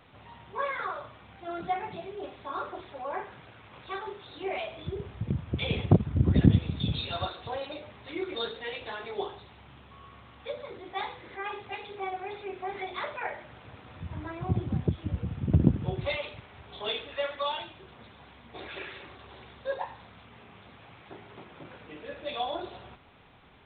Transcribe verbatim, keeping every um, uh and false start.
Wow, no one's ever given me a song before. Can't wait to hear it. And we're going to make a C D of us playing it so you can listen anytime you want. This is the best surprise fiftieth anniversary present ever. And my only one, too. Okay, places, everybody? Is this thing on?